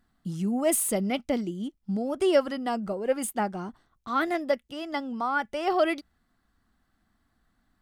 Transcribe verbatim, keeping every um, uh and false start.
US. ಸೆನೆಟ್ಟಲ್ಲಿ ಮೋದಿಯವ್ರನ್ನ ಗೌರವಿಸ್ದಾಗ ಆನಂದಕ್ಕೆ ನಂಗ್ ಮಾತೇ ಹೊರಡ್ಲಿಲ್ಲ.